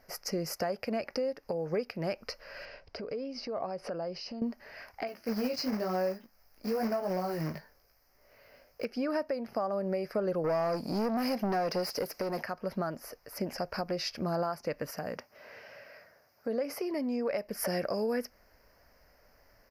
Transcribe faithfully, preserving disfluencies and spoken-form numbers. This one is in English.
to stay connected or reconnect, to ease your isolation, and for you to know you are not alone. If you have been following me for a little while, you may have noticed it's been a couple of months since I published my last episode. Releasing a new episode always